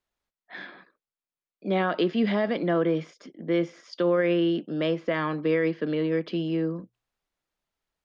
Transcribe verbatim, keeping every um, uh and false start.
Now, if you haven't noticed, this story may sound very familiar to you.